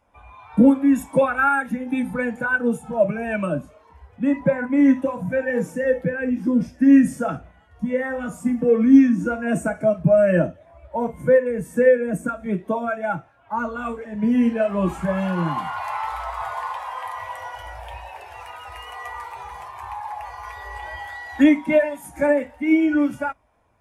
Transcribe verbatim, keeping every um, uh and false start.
com descoragem de enfrentar os problemas. Me permito oferecer pela injustiça que ela simboliza nessa campanha, oferecer essa vitória a Laura Emília Lucena. E que os cretinos da